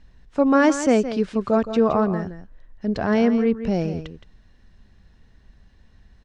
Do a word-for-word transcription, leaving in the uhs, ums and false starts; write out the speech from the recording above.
For my sake you forgot your honor, and I am repaid.